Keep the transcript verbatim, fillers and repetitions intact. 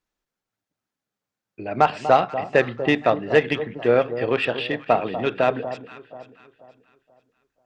La Marsa est habitée par des agriculteurs et recherchée par les notables.